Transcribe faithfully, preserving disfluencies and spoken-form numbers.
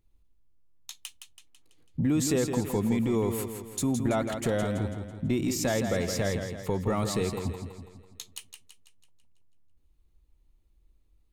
Blue circle for middle of two black triangle dey side by side for brown circle.